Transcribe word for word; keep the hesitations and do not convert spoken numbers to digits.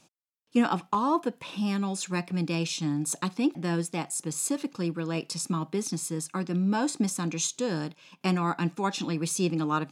You know, of all the panel's recommendations, I think those that specifically relate to small businesses are the most misunderstood and are unfortunately receiving a lot of